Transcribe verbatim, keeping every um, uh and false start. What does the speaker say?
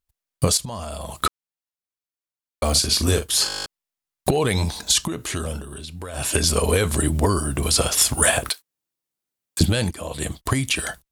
A smile across his lips, quoting scripture under his breath as though every word was a threat. His men called him preacher.